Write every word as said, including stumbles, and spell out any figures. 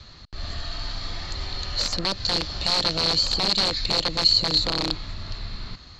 сваты первая серия первый сезон